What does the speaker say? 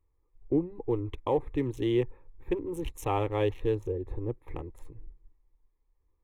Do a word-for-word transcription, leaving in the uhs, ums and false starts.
Um und auf dem See finden sich zahlreiche seltene Pflanzen.